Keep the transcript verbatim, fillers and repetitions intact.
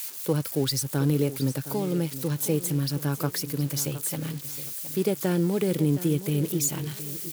tuhatkuusisataaneljäkymmentäkolme - tuhatseitsemänsataakaksikymmentäseitsemän. Pidetään modernin tieteen isänä.